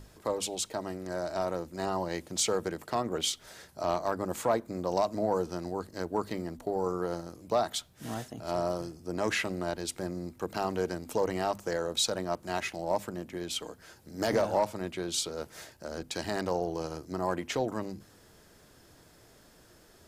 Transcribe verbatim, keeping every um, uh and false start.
Proposals coming uh, out of now a conservative Congress uh, are going to frighten a lot more than work, uh, working and poor uh, blacks. No, I think so. Uh, the notion that has been propounded and floating out there of setting up national orphanages or mega yeah. orphanages uh, uh, to handle uh, minority children